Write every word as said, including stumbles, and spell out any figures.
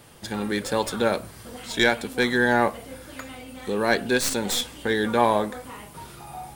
It's going to be tilted up. So you have to figure out the right distance for your dog